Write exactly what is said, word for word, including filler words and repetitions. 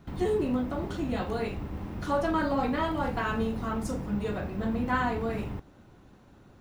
เรื่องนี้มันต้องเคลียร์เว้ยเขาจะมาลอยหน้าลอยตามีความสุขคนเดียวแบบนี้มันไม่ได้เว้ย